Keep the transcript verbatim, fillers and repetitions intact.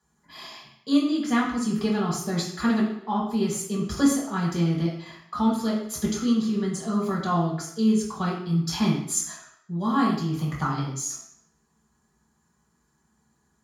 In the examples you've given us, there's kind of an obvious implicit idea that conflicts between humans over dogs is quite intense. Why do you think that is?